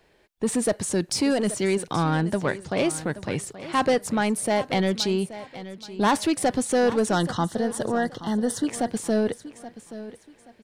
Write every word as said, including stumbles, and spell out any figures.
This is episode two in a series on the workplace, workplace habits, mindset, energy. Last week's episode was on confidence at work, and this week's episode